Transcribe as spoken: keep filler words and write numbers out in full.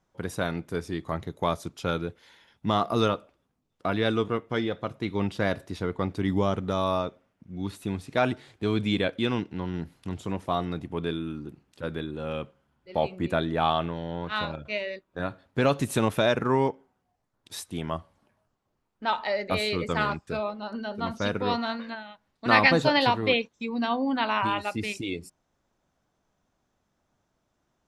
Presente, sì, qua- anche qua succede. Ma allora, a livello pro- poi a parte i concerti, cioè per quanto riguarda gusti musicali, devo dire, io non, non- non sono fan tipo del, cioè, del eh, pop Dell'indie. italiano, Ah, cioè, ok. eh, però Tiziano Ferro, stima, No, eh, eh, assolutamente. esatto, non, non- Tiziano non si può, Ferro... non... Una No, poi c'è canzone c'è la proprio... becchi, una a una la, Sì, la sì, becchi. sì,